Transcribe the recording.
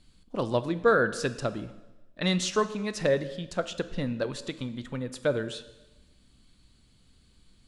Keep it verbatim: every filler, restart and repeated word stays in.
"What a lovely bird," said Tubby, and in stroking its head he touched a pin that was sticking between its feathers.